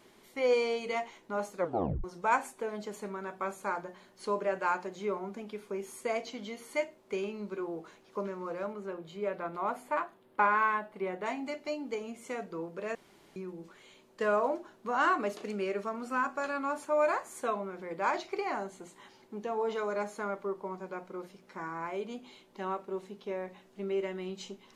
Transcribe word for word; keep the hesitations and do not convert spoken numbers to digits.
feira. Nós trabalhamos bastante a semana passada sobre a data de ontem, que foi sete de setembro, que comemoramos o dia da nossa pátria, da independência do Brasil. Então, ah, mas primeiro vamos lá para a nossa oração, não é verdade, crianças? Então, hoje a oração é por conta da prof Kaire. Então, a prof quer, primeiramente,